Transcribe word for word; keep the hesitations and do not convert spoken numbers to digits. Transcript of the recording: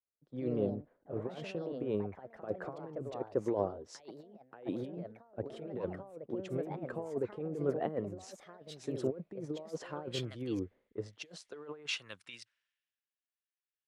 union of rational being by common objective laws, that is, a kingdom which may be called a kingdom of ends, since what these laws have in view is just the relation of these